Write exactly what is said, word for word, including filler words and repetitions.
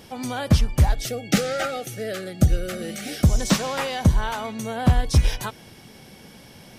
How much you got your girl feeling good. Wanna show you how much. How